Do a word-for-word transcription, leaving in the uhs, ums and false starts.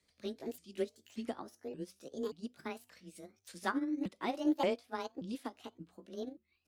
bringt uns die durch die Kriege ausgelöste Energiepreiskrise zusammen mit all den weltweiten Lieferkettenproblemen